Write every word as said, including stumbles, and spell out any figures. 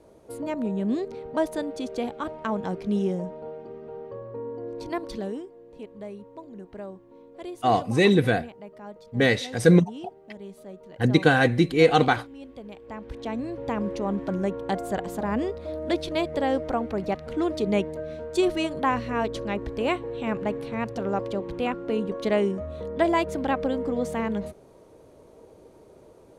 ស្ញាំញញឹមបើសិនជាចេះអត់អោនឲ្យគ្នាឆ្នាំឆ្លូវធាតដីពងមនុស្សប្រុសاه زي اللي فات باش اسمه هديك هديك ايه اربع មានតែអ្នកតាមផ្ចាញ់តាមជន់បន្លិចឥតស្រក់ស្រានដូច្នេះត្រូវប្រុងប្រយ័ត្នខ្លួនជានិច្ចជៀសវាងដើរហើរឆ្ងាយផ្ទះហាមដាច់ខាតត្រឡប់ចូលផ្ទះពេលយប់ជ្រៅដោយឡែកសម្រាប់រឿងគ្រួសារនឹង